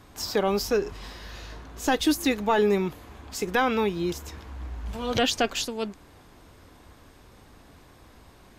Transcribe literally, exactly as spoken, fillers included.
Все равно сочувствие к больным всегда оно есть. Бывало даже так, что вот